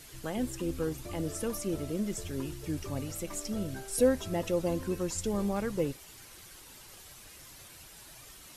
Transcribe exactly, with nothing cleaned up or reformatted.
landscapers, and associated industry through twenty sixteen. Search Metro Vancouver Stormwater Basin.